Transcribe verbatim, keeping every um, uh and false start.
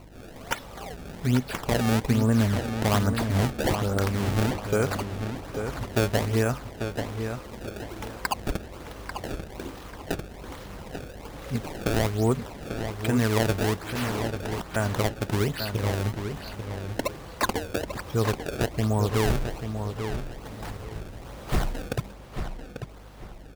We need to start making linen garments now. Uh, Dirk, Dirk, over here, over here. Need a lot of wood. Can need a lot of wood, can need a lot of wood. And drop the bricks, so... Build a couple more of those, a couple more of those.